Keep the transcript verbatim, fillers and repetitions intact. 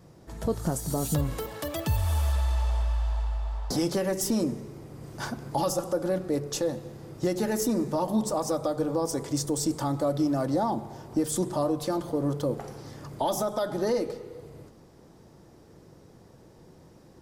Podcast բաժնում։ Եկեղեցին ազատագրել պետք չէ։ Եկեղեցին վաղուց ազատագրված է Քրիստոսի թանկագին արյամբ եւ Սուրբ Հարության խորհրդով։ Ազատագրեք